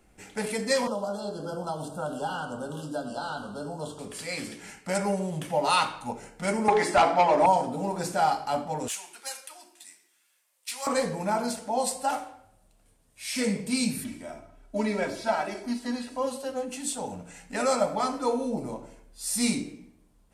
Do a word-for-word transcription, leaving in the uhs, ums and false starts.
Perché devono valere per un australiano, per un italiano, per uno scozzese, per un polacco, per uno che sta al polo nord, uno che sta al polo sud, per tutti. Ci vorrebbe una risposta scientifica, universale, e queste risposte non ci sono. E allora quando uno si